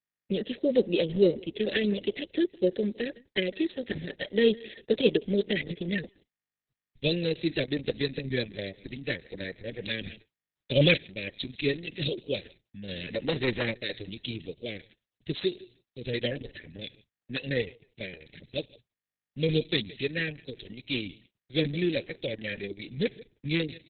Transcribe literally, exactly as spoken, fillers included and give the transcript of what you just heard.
Những cái khu vực bị ảnh hưởng thì theo anh những cái thách thức với công tác tái thiết sau thảm họa tại đây có thể được mô tả như thế nào? Vâng, xin chào biên tập viên Thanh Huyền và quý thính giả của Đài Tiếng nói Việt Nam. Có mặt và chứng kiến những cái hậu quả mà động đất gây ra tại Thổ Nhĩ Kỳ vừa qua, thực sự tôi thấy đó là một thảm họa nặng nề và thảm khốc. mười một tỉnh phía nam của Thổ Nhĩ Kỳ gần như là các tòa nhà đều bị nứt, nghiêng